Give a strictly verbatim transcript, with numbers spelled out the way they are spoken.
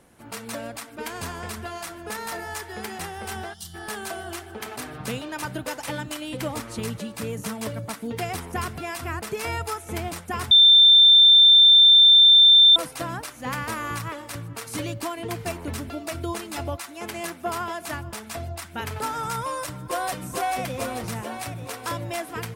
Bem na madrugada ela me ligou, cheio de tesão, louca pra fuder. Sapinha, cadê você? Tá gostosa, silicone no peito, bumbum bem durinha, boquinha nervosa, batom cor de cereja, a mesma